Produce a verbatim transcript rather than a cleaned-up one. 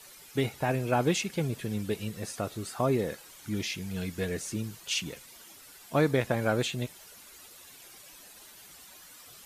بهترین روشی که میتونیم به این استاتوس های بیوشیمیایی برسیم چیه؟ آیا بهترین روش اینه